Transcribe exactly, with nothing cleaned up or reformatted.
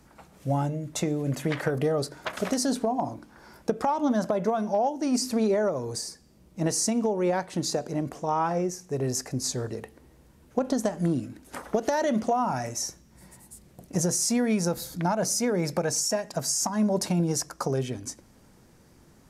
One, two, and three curved arrows. But this is wrong. The problem is by drawing all these three arrows in a single reaction step, it implies that it is concerted. What does that mean? What that implies is a series of, not a series, but a set of simultaneous collisions.